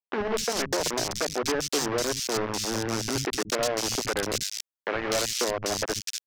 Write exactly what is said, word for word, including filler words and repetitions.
una moderna que podría ayudar esto, que te da un superhéroe para ayudar esto a la empresa.